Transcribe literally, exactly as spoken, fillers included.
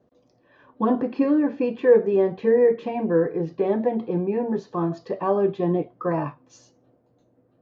One peculiar feature of the anterior chamber is dampened immune response to allogenic grafts.